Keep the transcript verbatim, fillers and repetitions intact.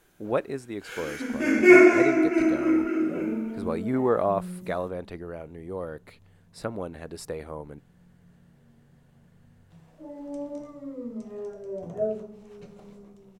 What is the Explorers Club? I didn't get to go. Because while you were off gallivanting around New York, someone had to stay home and...